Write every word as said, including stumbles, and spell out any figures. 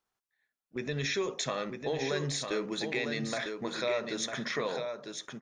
Within a short time, all Leinster was again in Machada's control.